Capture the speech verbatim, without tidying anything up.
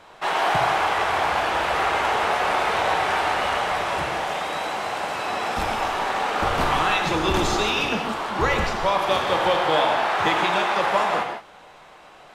Finds a little seam, breaks, coughed up the football, picking up the fumble.